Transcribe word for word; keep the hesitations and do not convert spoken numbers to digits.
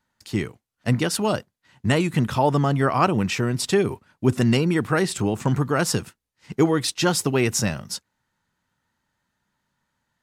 Q. And guess what? Now you can call them on your auto insurance too with the Name Your Price tool from Progressive. It works just the way it sounds.